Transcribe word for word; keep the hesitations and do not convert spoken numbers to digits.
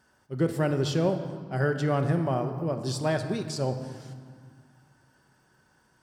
a good friend of the show. I heard you on him, uh, well, just last week. So